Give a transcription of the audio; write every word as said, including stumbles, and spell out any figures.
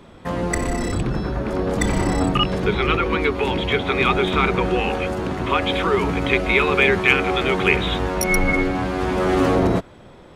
There's another wing of vaults just on the other side of the wall. Punch through and take the elevator down to the nucleus.